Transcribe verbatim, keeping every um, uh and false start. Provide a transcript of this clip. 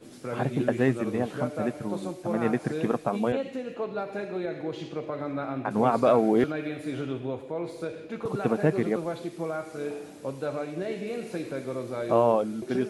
عارف Sprawiedliwi الازايز اللي هي wynarodów الخمسة لتر świata to są والثمانية لتر الكبيره بتاع Polacy i الميه nie tylko dlatego, jak głosi propaganda انواع بقى antypolska, وايه. że najwięcej Żydów było w Polsce, tylko كنت dlatego, بذاكر że يا to właśnie Polacy oddawali najwięcej tego rodzaju اه الفيديو